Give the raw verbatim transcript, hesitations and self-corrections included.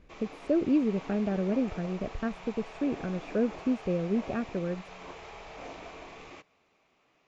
It's so easy to find out a wedding party that passed through the street on a Shrove Tuesday a week afterwards.